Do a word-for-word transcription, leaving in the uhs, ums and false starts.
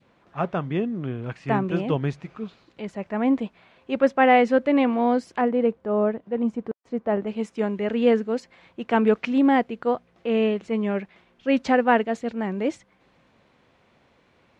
Ah, ¿también? Eh, ¿Accidentes ¿También? domésticos? Exactamente. Y pues para eso tenemos al director del Instituto Distrital de Gestión de Riesgos y Cambio Climático, el señor Richard Vargas Hernández.